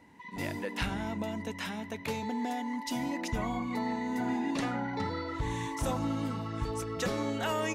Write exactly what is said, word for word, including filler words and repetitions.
អ្នកដែលថាបានតែថាតែគេមិនមែនជាខ្ញុំសុំសុខចិត្តឲ្យ